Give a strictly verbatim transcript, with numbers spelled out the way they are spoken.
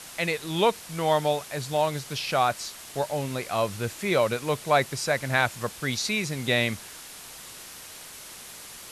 and it looked normal as long as the shots were only of the field. It looked like the second half of a preseason game.